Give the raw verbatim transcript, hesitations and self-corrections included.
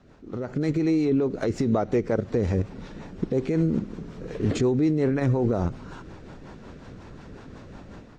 रखने के लिए ये लोग ऐसी बातें करते हैं, लेकिन जो भी निर्णय होगा